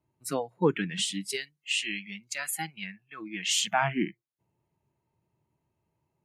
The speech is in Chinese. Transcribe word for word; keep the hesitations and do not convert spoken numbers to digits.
奏获准的时间是元嘉三年六月十八日。